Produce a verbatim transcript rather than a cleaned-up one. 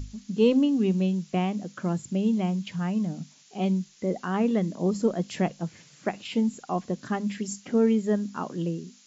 gaming remained banned across mainland China, and the island also attracts a fraction of the country's tourism outlay.